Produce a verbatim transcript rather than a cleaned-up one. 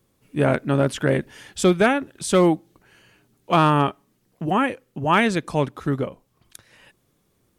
Yeah, no, that's great. So that so uh, why why is it called Krugo?